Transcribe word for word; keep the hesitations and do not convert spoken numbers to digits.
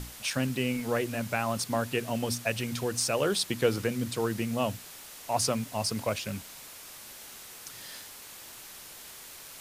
trending right in that balanced market, almost edging towards sellers because of inventory being low? Awesome, awesome question.